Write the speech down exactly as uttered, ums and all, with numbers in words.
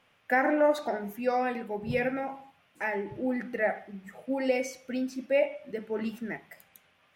Carlos confió el gobierno al ultra Jules, príncipe de Polignac.